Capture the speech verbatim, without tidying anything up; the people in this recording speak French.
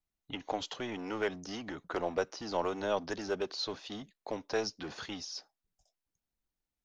Il construit une nouvelle digue que l'on baptise en l'honneur d'Élisabeth Sophie, comtesse de Friis.